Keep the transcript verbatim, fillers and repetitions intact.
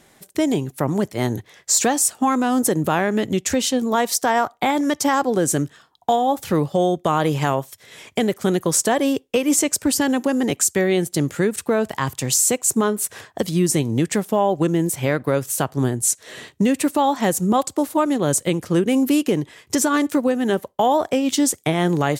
Thinning from within. Stress, hormones, environment, nutrition, lifestyle, and metabolism, all through whole body health. In a clinical study, eighty-six percent of women experienced improved growth after six months of using Nutrafol women's hair growth supplements. Nutrafol has multiple formulas, including vegan, designed for women of all ages and life